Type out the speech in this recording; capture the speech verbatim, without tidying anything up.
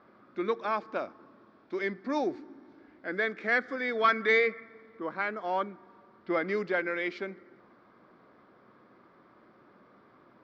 to look after, to improve, and then carefully one day to hand on to a new generation